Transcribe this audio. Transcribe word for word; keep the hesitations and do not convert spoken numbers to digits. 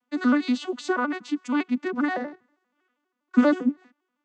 그들이 이 속사람에 집중했기 때문에 그런